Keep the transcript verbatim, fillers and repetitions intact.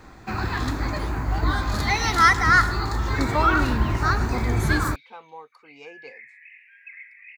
Become more creative.